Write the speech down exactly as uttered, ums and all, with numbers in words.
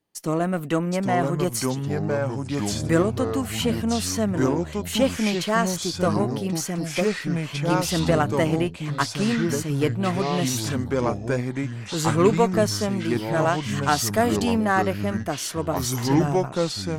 Stolem v domě mého dětství. Bylo to tu všechno se mnou, všechny části toho, kým jsem teď, kým jsem byla tehdy a kým se jednoho dne stanu. Zhluboka jsem dýchala a s každým nádechem ta slova vstřebávala.